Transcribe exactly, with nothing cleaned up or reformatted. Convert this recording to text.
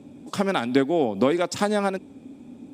하면 안 되고 너희가 찬양하는